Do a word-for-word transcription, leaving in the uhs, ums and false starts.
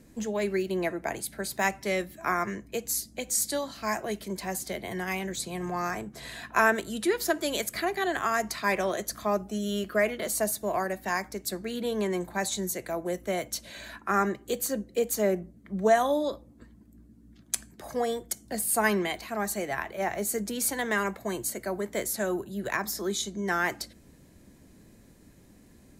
enjoy reading everybody's perspective. Um, it's it's still hotly contested, and I understand why. Um, you do have something, it's kind of got an odd title. It's called The Graded Accessible Artifact. It's a reading and then questions that go with it. Um, it's a it's a well point assignment. How do I say that? Yeah, it's a decent amount of points that go with it, so you absolutely should not